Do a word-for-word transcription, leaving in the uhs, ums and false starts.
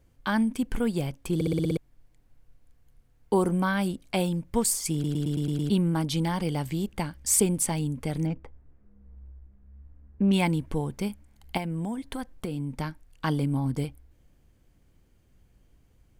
Antiproiettile. Ormai è impossibile immaginare la vita senza internet. Mia nipote è molto attenta alle mode.